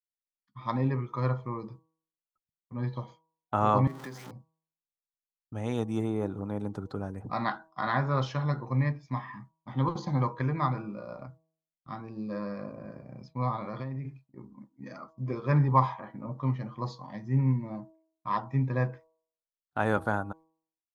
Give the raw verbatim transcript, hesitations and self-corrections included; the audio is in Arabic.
هنقلب القاهرة فلوريدا، الأغنية دي تحفة، آه. وأغنية تسلا. ما هي دي هي الأغنية اللي أنت بتقول عليها. أنا أنا عايز أرشّح لك أغنية تسمعها، إحنا بُص إحنا لو اتكلمنا عن ال عن ال اسمه إيه ده، عن الأغاني دي يا د الأغاني دي بحر، إحنا ممكن مش هنخلصوا، عايزين ساعتين تلاتة. أيوه فعلًا.